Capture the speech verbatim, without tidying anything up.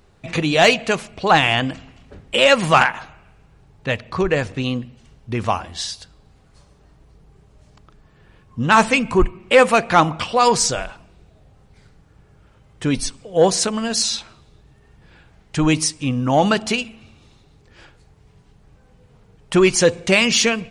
creative plan ever that could have been devised. Nothing could ever come closer to its awesomeness, to its enormity, to its attention